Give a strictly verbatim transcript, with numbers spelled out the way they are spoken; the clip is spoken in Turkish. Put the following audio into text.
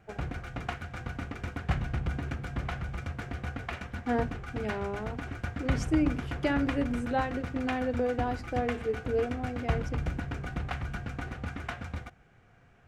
Heh, ya. İşte küçükken bize dizilerde, filmlerde böyle aşklar izlettiler ama gerçek